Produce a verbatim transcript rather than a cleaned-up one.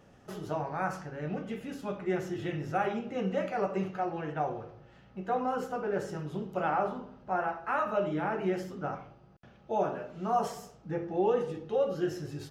Usar uma máscara, é muito difícil uma criança higienizar e entender que ela tem que ficar longe da outra. Então nós estabelecemos um prazo para avaliar e estudar. Olha, nós depois de todos esses estudos,